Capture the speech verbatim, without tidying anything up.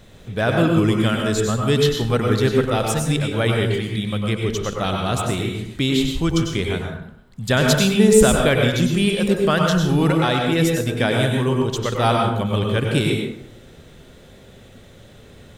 ਬੈਬਲ ਗੋਲੀकांड ਦੇ ਸੰਬੰਧ ਵਿੱਚ ਕੁੰਵਰ ਵਿਜੇ ਪ੍ਰਤਾਪ ਸਿੰਘ ਦੀ ਅਗਵਾਈ ਹੇਠਲੀ ਟੀਮ ਅੱਗੇ ਪੁੱਛ ਪੜਤਾਲ ਵਾਸਤੇ ਪੇਸ਼ ਹੋ ਚੁੱਕੇ ਹਨ। ਜਾਂਚ ਟੀਮ ਨੇ ਸਾਬਕਾ ਡੀ ਜੀ ਪੀ ਅਤੇ ਪੰਜ ਹੋਰ ਆਈ ਪੀ ਐਸ ਅਧਿਕਾਰੀਆਂ ਕੋਲੋਂ ਪੁੱਛ ਪੜਤਾਲ ਮੁਕੰਮਲ ਕਰਕੇ